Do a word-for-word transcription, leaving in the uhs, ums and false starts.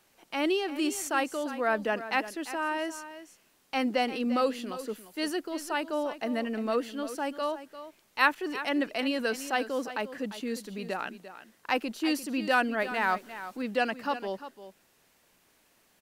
any of these cycles where I've done exercise and then emotional, so physical cycle and then an emotional cycle, after the end of any of those cycles, I could choose to be done. I could choose to be done right now. We've done a couple.